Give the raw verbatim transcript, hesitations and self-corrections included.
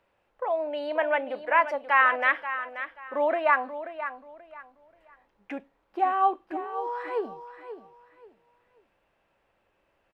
พรุ่งนี้มันวันหยุดราชการนะรู้หรือยังรู้หรือยังรู้หรือยังหยุดยาวด้วย